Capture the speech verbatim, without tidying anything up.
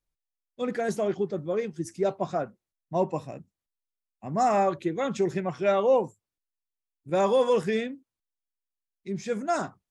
לא ניכנס לאריכות הדברים, חזקיה פחד. מה הוא פחד? אמר, כיוון שהולכים אחרי הרוב, והרוב הולכים עם שבנה.